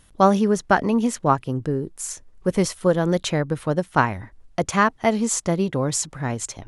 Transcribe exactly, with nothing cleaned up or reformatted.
While he was buttoning his walking boots, with his foot on the chair before the fire, a tap at his study door surprised him.